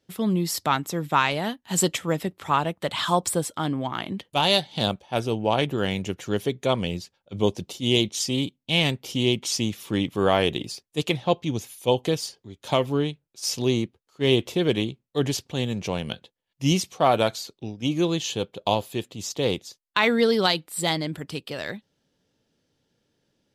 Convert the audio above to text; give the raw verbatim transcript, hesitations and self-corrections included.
New sponsor Via has a terrific product that helps us unwind. Via Hemp has a wide range of terrific gummies of both the T H C and T H C-free varieties. They can help you with focus, recovery, sleep, creativity, or just plain enjoyment. These products legally ship to all fifty states. I really liked Zen in particular.